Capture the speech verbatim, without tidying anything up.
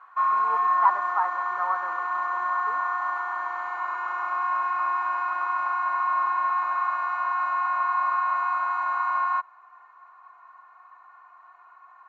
You will be satisfied with no other wages than your food.